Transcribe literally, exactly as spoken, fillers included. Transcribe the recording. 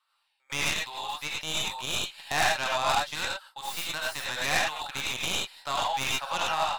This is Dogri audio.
मेरे दोस्त दी धी होगी ऐ दरबार च उसी दस्से बगैर नौकरी मिली तां ओह् बेखबर रहा।